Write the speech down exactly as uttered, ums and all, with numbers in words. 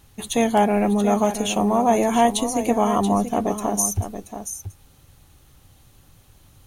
تاریخچه قرار ملاقات شما و یا هر چیزی که با هم مرتبط است.